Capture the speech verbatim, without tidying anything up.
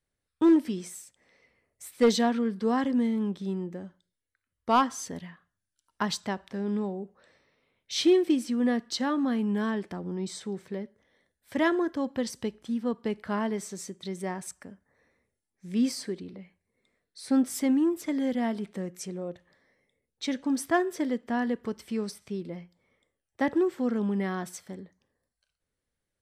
Un vis, stejarul doarme în ghindă, pasărea așteaptă în ou și în viziunea cea mai înaltă a unui suflet freamătă o perspectivă pe cale să se trezească. Visurile sunt semințele realităților. Circumstanțele tale pot fi ostile, dar nu vor rămâne astfel.